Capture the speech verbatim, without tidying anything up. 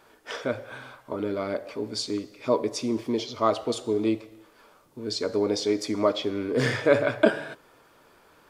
I want to like obviously help the team finish as high as possible in the league. Obviously, I don't want to say too much and